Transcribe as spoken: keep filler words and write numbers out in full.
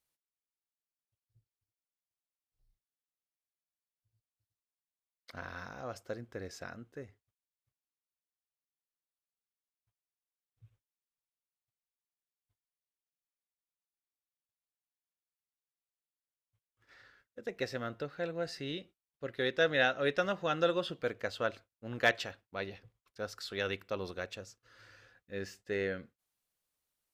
Ah, va a estar interesante. Fíjate que se me antoja algo así, porque ahorita, mira, ahorita ando jugando algo súper casual, un gacha, vaya, sabes que soy adicto a los gachas. Este,